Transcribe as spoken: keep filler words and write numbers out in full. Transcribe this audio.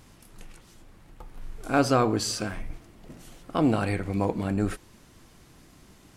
As I was saying, I'm not here to promote my new